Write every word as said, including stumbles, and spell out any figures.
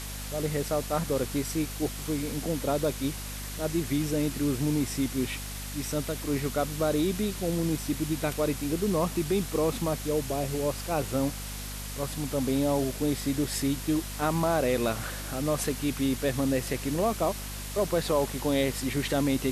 Vale ressaltar agora que esse corpo foi encontrado aqui na divisa entre os municípios de Santa Cruz do Capibaribe com o município de Itaquaritinga do Norte, bem próximo aqui ao bairro Oscarzão, próximo também ao conhecido sítio Amarela. A nossa equipe permanece aqui no local. Para o pessoal que conhece justamente